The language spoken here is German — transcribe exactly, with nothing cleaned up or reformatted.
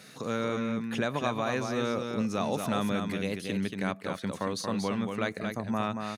ähm, clevererweise unser Aufnahmegerätchen mitgehabt auf dem Forest Sound. Wollen wir vielleicht einfach mal